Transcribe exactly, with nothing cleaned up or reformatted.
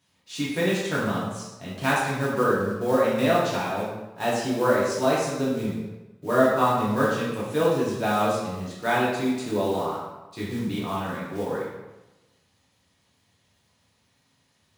She finished her months, and casting her burden bore a male child, as he were a slice of the moon, whereupon the merchant fulfilled his vows in his gratitude to Allah, to whom be honor and glory.